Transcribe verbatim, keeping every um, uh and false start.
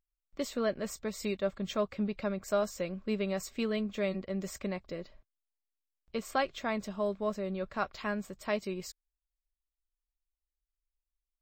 This relentless pursuit of control can become exhausting, leaving us feeling drained and disconnected. It's like trying to hold water in your cupped hands the tighter you squeeze.